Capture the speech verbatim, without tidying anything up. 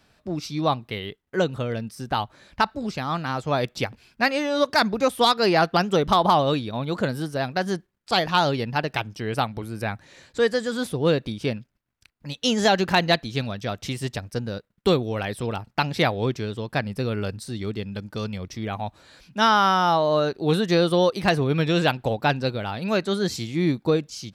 不希望给任何人知道，他不想要拿出来讲。那你就说干不就刷个牙短嘴泡泡而已哦，有可能是这样，但是在他而言，他的感觉上不是这样，所以这就是所谓的底线。你硬是要去开人家底线玩笑，其实讲真的，对我来说啦，当下我会觉得说，干你这个人是有点人格扭曲啦齁。那、呃、我是觉得说，一开始我原本就是想狗干这个啦，因为就是喜剧归喜